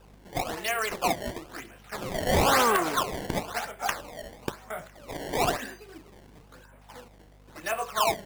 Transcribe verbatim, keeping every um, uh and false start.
I narrate the whole agreement. Never call